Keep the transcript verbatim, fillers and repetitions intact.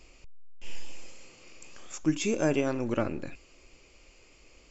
включи ариану гранде